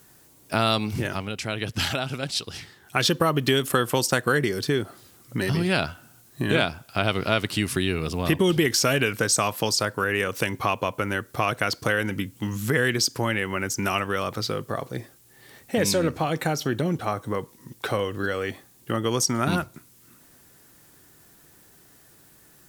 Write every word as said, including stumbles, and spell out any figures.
Um, yeah. I'm going to try to get that out eventually. I should probably do it for Full Stack Radio too. Maybe. Oh yeah. You know? Yeah. I have a, I have a cue for you as well. People would be excited if they saw a Full Stack Radio thing pop up in their podcast player, and they'd be very disappointed when it's not a real episode probably. Hey, I started mm. a podcast where we don't talk about code really. Do you want to go listen to that? Mm.